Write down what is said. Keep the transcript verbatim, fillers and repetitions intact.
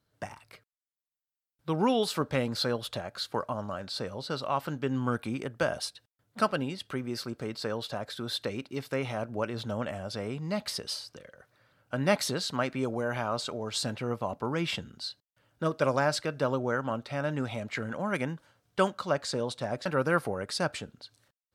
back. The rules for paying sales tax for online sales has often been murky at best. Companies previously paid sales tax to a state if they had what is known as a nexus there. A nexus might be a warehouse or center of operations. Note that Alaska, Delaware, Montana, New Hampshire, and Oregon don't collect sales tax and are therefore exceptions.